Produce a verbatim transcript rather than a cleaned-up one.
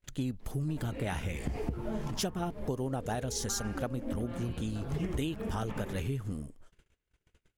की भूमिका क्या है? जब आप कोरोना वायरस से संक्रमित रोगियों की देखभाल कर रहे हों